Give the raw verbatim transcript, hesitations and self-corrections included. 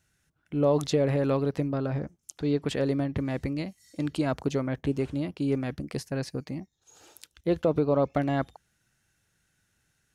Log Z है, logarithm वाला है। तो ये कुछ एलिमेंट्री मैपिंग है, इनकी आपको ज्योमेट्री देखनी है कि ये मैपिंग किस तरह से होती है। एक टॉपिक और पढ़ना है आपको,